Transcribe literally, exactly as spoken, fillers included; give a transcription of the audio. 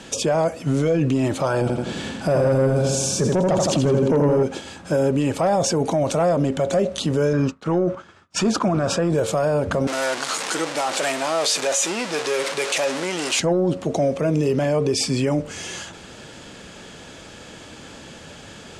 Ils veulent bien faire. Euh, c'est pas parce qu'ils veulent pas euh, bien faire, c'est au contraire, mais peut-être qu'ils veulent trop. C'est ce qu'on essaye de faire comme euh, groupe d'entraîneurs, c'est d'essayer de, de, de calmer les choses pour qu'on prenne les meilleures décisions.